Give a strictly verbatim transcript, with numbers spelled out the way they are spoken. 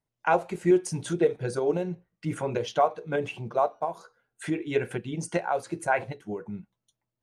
Aufgeführt sind zudem Personen, die von der Stadt Mönchengladbach für ihre Verdienste ausgezeichnet wurden.